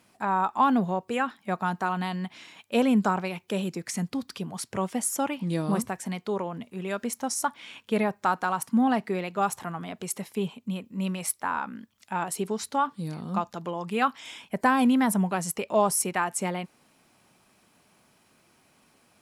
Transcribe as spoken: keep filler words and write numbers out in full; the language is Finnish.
ää, Anu Hopia, joka on tällainen elintarvikekehityksen tutkimusprofessori, Joo. muistaakseni Turun yliopistossa, kirjoittaa tällaista molekyyligastronomia piste fi-nimistä ää, sivustoa Joo. kautta blogia. Ja tämä ei nimensä mukaisesti ole sitä, että siellä ei